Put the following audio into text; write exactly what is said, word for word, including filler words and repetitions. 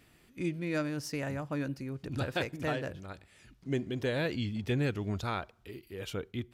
ydmyger mig att säga, jag har ju inte gjort det perfekt nej, heller. Nej, nej. Men, men det är i, i den här dokumentar alltså ett